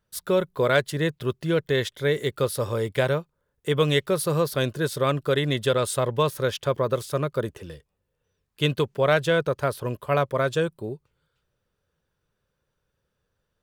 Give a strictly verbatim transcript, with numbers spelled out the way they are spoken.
ସ୍କର୍ କରାଚିରେ ତୃତୀୟ ଟେଷ୍ଟରେ ଏକ ଶହ ଏଗାର ଏବଂ ଏକ ଶହ ସଇଁତିରିଶ ରନ୍ କରି ନିଜର ସର୍ବଶ୍ରେଷ୍ଠ ପ୍ରଦର୍ଶନ କରିଥିଲେ, କିନ୍ତୁ ପରାଜୟ ତଥା ଶୃଙ୍ଖଳା ପରାଜୟକୁ